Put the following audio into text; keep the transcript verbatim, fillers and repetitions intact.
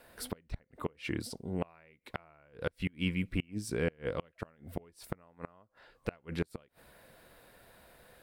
explain technical issues like uh, a few E V Ps, uh, electronic voice phenomena, that would just like